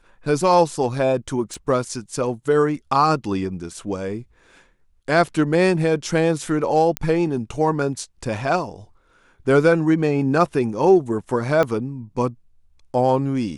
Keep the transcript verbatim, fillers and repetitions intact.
has also had to express itself very oddly in this way. After man had transferred all pain and torments to hell, there then remained nothing over for heaven but ennui.